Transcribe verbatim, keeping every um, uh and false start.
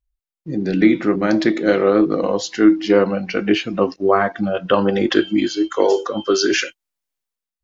In the late Romantic era, the Austro-German tradition of Wagner dominated music hall composition.